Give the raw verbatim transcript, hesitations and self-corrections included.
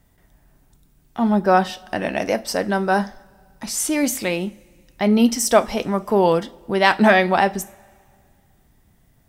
Oh my gosh, I don't know the episode number. I seriously, I need to stop hitting record without knowing what episode.